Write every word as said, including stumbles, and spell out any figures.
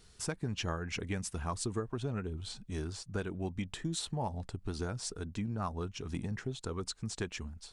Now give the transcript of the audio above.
Second charge against the House of Representatives is that it will be too small to possess a due knowledge of the interest of its constituents.